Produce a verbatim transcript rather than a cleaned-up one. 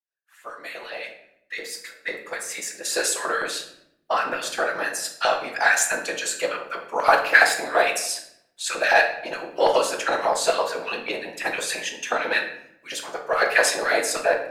for Melee. They've, they've put cease and desist orders on those tournaments. Uh, we've asked them to just give up the broadcasting rights so that, you know, we'll host the tournament ourselves. It won't be a Nintendo sanctioned tournament. We just want the broadcasting rights so that